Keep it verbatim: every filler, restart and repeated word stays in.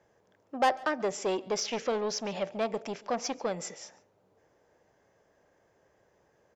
But others say the stifle loss may have negative consequences.